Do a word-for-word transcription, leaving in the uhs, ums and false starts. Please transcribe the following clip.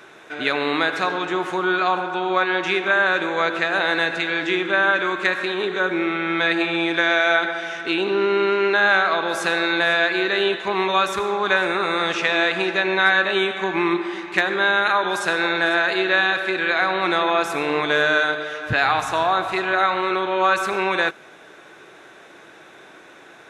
يوم ترجف الأرض والجبال وكانت الجبال كثيبا مهيلا إنا أرسلنا إليكم رسولا شاهدا عليكم كما أرسلنا إلى فرعون رسولا فعصى فرعون الرسول